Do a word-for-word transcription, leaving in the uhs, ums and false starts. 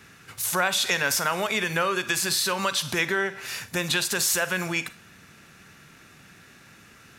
fresh in us. And I want you to know that this is so much bigger than just a seven-week